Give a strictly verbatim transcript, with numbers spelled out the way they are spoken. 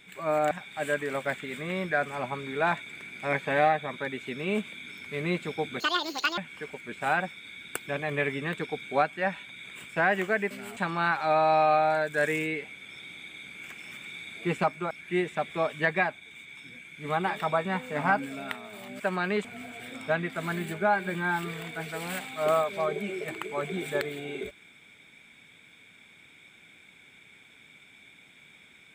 uh, ada di lokasi ini dan alhamdulillah uh, saya sampai di sini. Ini cukup besar, cukup besar dan energinya cukup kuat ya. Saya juga di sama uh, dari Ki Sabto, Ki Sabto Jagat. Gimana kabarnya? Sehat? Temani dan ditemani juga dengan teman-teman uh, Pak Oji ya, Pak Oji dari